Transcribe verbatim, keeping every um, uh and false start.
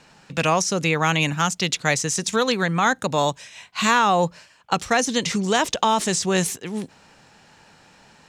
but also the Iranian hostage crisis. It's really remarkable how a president who left office with